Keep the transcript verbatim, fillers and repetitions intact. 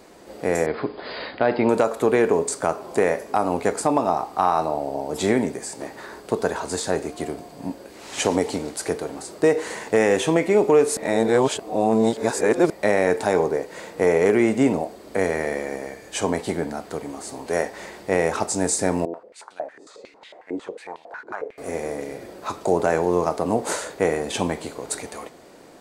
えー、ライティングダクトレールを使ってあのお客様があの自由にですね取ったり外したりできる照明器具つけております。で、えー、照明器具これレオに対応で、えー、エルイーディー の、えー、照明器具になっておりますので、えー、発熱性も少ないですし飲食性も高い、えー、発光ダイオード型の、えー、照明器具をつけております。